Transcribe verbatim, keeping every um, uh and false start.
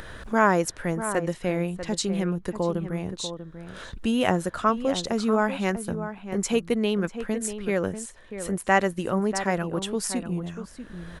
Rise, Prince, Rise, said the fairy, said touching the fairy, him with the golden branch. The golden branch. Be as accomplished as, as you are handsome, you are handsome, and take the name of Prince Peerless, Peerless, since that is the only title which will suit you now.